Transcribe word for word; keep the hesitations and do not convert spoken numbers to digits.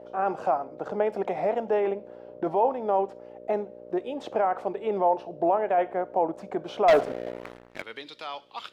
aangaan. De gemeentelijke herindeling, de woningnood en de inspraak van de inwoners op belangrijke politieke besluiten. Ja, we hebben in totaal